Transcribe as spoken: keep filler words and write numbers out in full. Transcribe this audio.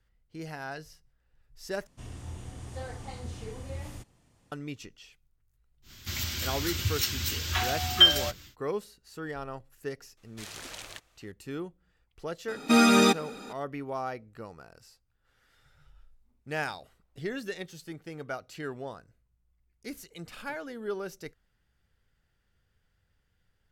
He has Seth. Is there a Ken Shoe here? On Micic. And I'll read the first two tiers. So that's tier one. Gross, Suriano, Fix, and Micic. Tier two. Pletcher, R B Y, Gomez. Now, here's the interesting thing about tier one. It's entirely realistic.